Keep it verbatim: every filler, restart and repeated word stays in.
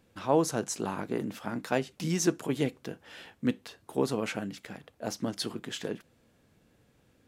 Haushaltslage in Frankreich diese Projekte mit großer Wahrscheinlichkeit erstmal zurückgestellt.